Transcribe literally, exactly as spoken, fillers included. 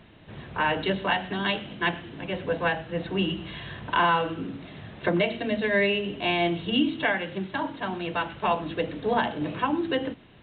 Uh, just last night, not, I guess it was last this week, um, from next to Missouri, and he started himself telling me about the problems with the blood. And the problems with the